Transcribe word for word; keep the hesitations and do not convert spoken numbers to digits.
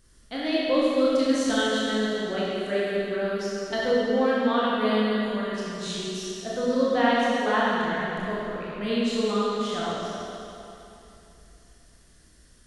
And they both looked in astonishment at the white, fragrant rose, at the worn monogram in the corners of the shoes, at the little bags of lavender and potpourri ranged along the shelves.